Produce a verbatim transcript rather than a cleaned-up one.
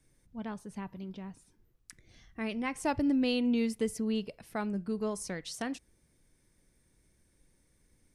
What else is happening, Jess? All right, next up in the main news this week from the Google Search Central.